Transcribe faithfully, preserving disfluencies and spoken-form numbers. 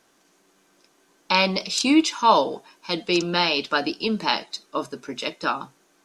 An huge hole had been made by the impact of the projectile.